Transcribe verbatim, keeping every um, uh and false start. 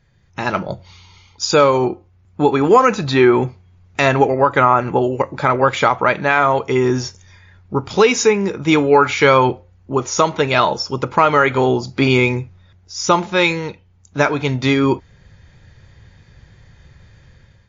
animal. So what we wanted to do, and what we're working on, what we'll kind of workshop right now, is replacing the award show with something else, with the primary goals being something that we can do